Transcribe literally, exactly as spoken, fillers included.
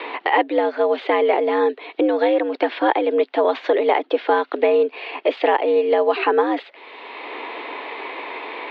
أبلغ وسائل الإعلام أنه غير متفائل من التوصل إلى اتفاق بين إسرائيل وحماس.